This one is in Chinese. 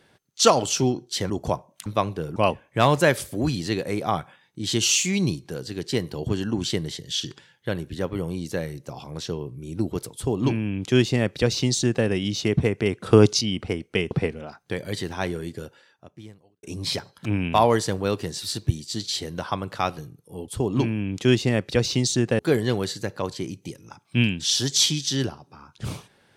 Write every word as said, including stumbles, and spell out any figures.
照出前路况前方的路， wow. 然后再辅以这个 A R 一些虚拟的这个箭头或者路线的显示，让你比较不容易在导航的时候迷路或走错路。嗯，就是现在比较新世代的一些配备，科技配备配了啦。对，而且它还有一个、呃、B N O 的影响，嗯 Bowers and Wilkins 是比之前的 Harman Kardon 走错路。嗯，就是现在比较新世代，个人认为是在高阶一点啦。嗯，十七支喇叭。